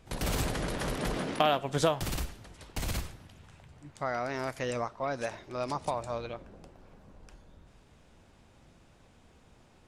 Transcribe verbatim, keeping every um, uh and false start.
Ahora, por pesado. Paga, venga, es que llevas cohetes. Lo demás para vosotros.